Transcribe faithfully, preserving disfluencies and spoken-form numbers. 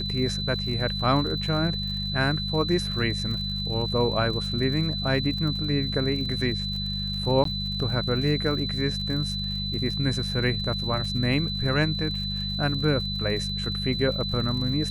that is that he had found a child, and for this reason, although I was living, I did not legally exist, for to have a legal existence, it is necessary that one's name, parentage, and birthplace should figure upon a